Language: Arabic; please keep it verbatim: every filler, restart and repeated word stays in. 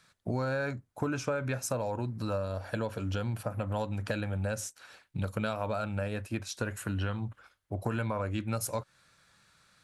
وكل شوية بيحصل عروض آه، حلوة في الجيم، فاحنا بنقعد نكلم الناس نقنعها بقى ان هي تيجي تشترك في الجيم. وكل ما بجيب ناس